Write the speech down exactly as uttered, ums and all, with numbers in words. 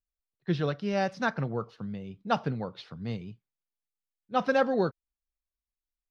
because you're like, yeah, it's not going to work for me. Nothing works for me. Nothing ever works.